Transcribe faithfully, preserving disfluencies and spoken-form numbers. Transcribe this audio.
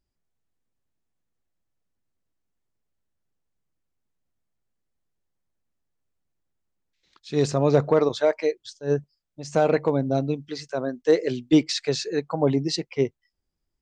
Sí, estamos de acuerdo. O sea que usted me está recomendando implícitamente el V I X, que es eh, como el índice que